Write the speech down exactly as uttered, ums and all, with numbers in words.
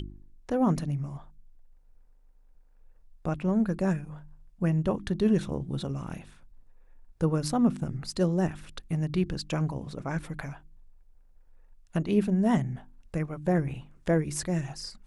There aren't any more. But long ago, when Doctor Dolittle was alive, there were some of them still left in the deepest jungles of Africa. And even then, they were very, very scarce.